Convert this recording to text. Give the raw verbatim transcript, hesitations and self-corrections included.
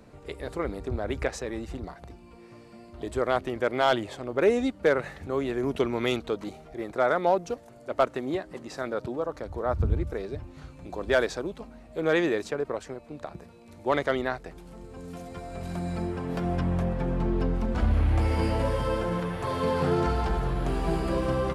e naturalmente una ricca serie di filmati. Le giornate invernali sono brevi, per noi è venuto il momento di rientrare a Moggio. Da parte mia e di Sandra Tubaro, che ha curato le riprese, un cordiale saluto e un arrivederci alle prossime puntate. Buone camminate!